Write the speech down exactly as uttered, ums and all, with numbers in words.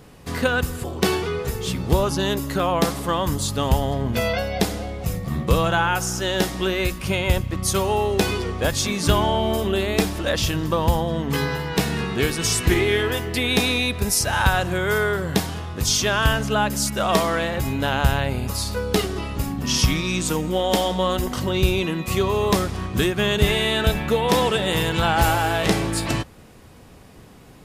Cut for her, she wasn't carved from stone. But I simply can't be told that she's only flesh and bone. There's a spirit deep inside her that shines like a star at night. She's a woman clean and pure, living in a golden light.